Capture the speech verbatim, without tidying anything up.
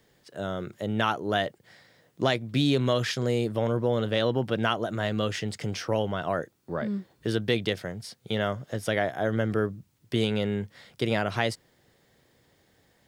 um, and not let, like, be emotionally vulnerable and available, but not let my emotions control my art. Right. Mm. There's a big difference, you know? It's like I, I remember being in, getting out of high school,